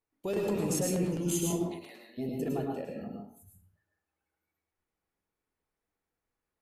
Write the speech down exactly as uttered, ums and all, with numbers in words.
puede comenzar incluso en el vientre materno.